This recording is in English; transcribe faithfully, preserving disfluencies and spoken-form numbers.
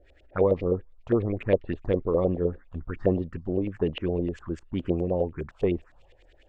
However, Durham kept his temper under and pretended to believe that Julius was speaking in all good faith.